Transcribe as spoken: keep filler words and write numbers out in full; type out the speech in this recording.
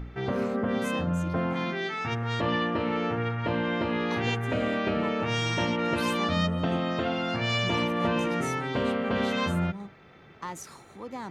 از خودم